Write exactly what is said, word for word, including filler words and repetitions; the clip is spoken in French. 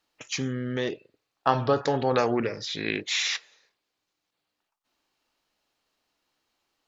Tu me mets un bâton dans la roue là. C'est-